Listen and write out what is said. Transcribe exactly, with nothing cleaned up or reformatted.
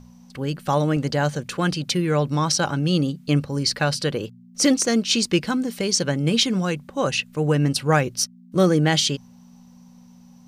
last week following the death of twenty-two-year-old Mahsa Amini in police custody. Since then, she's become the face of a nationwide push for women's rights. Lily Meshi